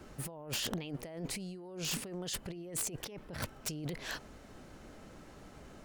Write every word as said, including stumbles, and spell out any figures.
voz nem tanto, e hoje foi uma experiência que é para repetir.